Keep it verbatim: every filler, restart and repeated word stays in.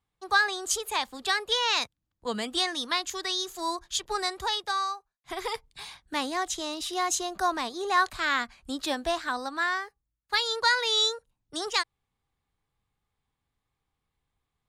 欢迎光临七彩服装店，我们店里卖出的衣服是不能退的哦。买药前需要先购买医疗卡，你准备好了吗？欢迎光临，您长。